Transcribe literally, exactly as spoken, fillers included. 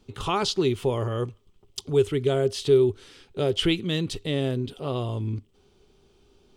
costly for her with regards to uh, treatment and um,